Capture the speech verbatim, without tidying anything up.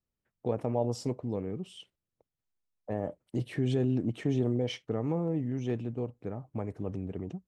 Guatemala'sını kullanıyoruz. E, iki yüz elli iki yüz yirmi beş gramı yüz elli dört lira Money Club indirimiyle.